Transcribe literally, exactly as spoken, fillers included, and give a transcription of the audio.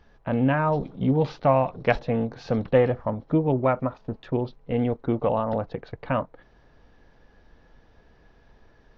And now you will start getting some data from Google Webmaster Tools in your Google Analytics account.